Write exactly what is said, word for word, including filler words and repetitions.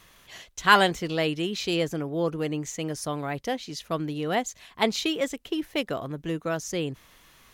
Talented lady, she is an award-winning singer-songwriter. She's from the U S, and she is a key figure on the bluegrass scene.